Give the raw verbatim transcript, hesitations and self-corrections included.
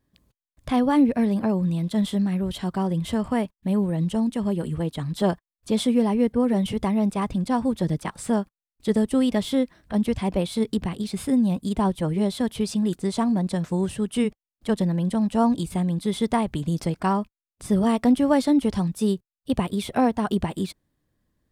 台湾于二零二五年正式迈入超高龄社会，每五人中就会有一位长者，揭示越来越多人需担任家庭照护者的角色。值得注意的是，根据台北市一百一十四年一到九月社区心理咨商门诊服务数据，就诊的民众中以三明治世代比例最高。此外，根据卫生局统计，一百一十二到一百一十